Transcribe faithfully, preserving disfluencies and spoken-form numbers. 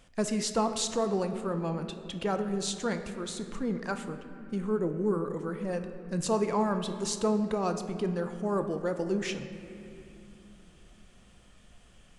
As he stopped struggling for a moment to gather his strength for a supreme effort, he heard a whir overhead and saw the arms of the stone gods begin their horrible revolution.